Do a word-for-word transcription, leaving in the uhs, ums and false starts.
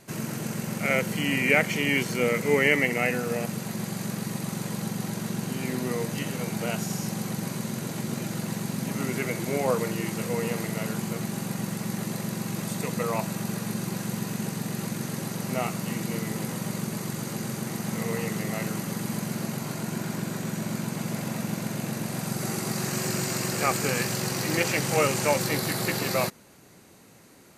Uh, if you actually use uh, O E M igniter, uh, you will get even less. You lose even more when you use the O E M igniter, so still better off not using the O E M igniter. Now, if the ignition coils don't seem too picky about